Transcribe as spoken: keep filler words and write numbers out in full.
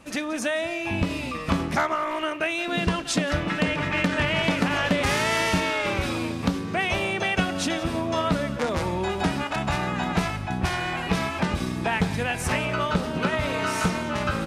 To his aid. Come on, baby, don't you make me late, honey. Hey, baby, don't you wanna go back to that same old